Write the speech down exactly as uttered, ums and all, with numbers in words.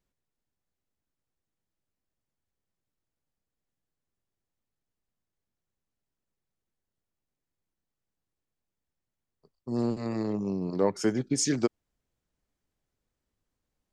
Hmm, donc c'est difficile de...